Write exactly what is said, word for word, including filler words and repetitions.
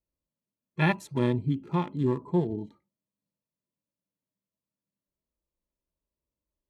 That's when he caught your cold.